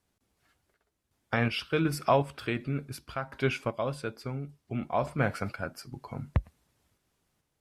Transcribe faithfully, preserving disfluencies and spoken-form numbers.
Ein schrilles Auftreten ist praktisch Voraussetzung, um Aufmerksamkeit zu bekommen.